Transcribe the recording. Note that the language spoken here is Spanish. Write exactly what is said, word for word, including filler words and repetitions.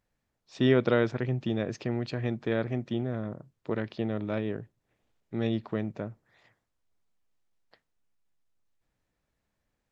Sí, otra vez Argentina. Es que hay mucha gente de Argentina por aquí en Outlier. Me di cuenta.